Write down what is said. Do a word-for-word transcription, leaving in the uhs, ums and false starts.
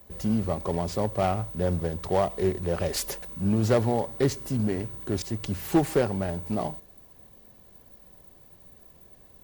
En commençant par l'M vingt-trois et le reste. Nous avons estimé que ce qu'il faut faire maintenant,